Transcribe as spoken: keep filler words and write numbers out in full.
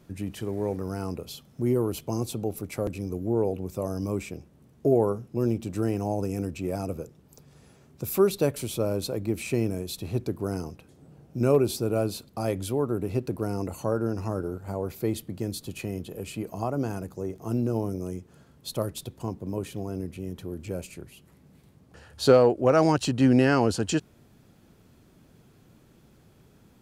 to the world around us. We are responsible for charging the world with our emotion, or learning to drain all the energy out of it. The first exercise I give Shayna is to hit the ground. Notice that as I exhort her to hit the ground harder and harder, how her face begins to change as she automatically, unknowingly, starts to pump emotional energy into her gestures. So what I want you to do now is I just